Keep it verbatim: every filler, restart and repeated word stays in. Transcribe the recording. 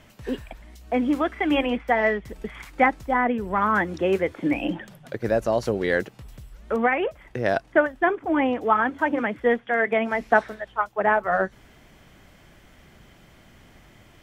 And he looks at me and he says, "Stepdaddy Ron gave it to me." Okay, that's also weird. Right? Yeah. So at some point, while I'm talking to my sister, getting my stuff from the trunk, whatever,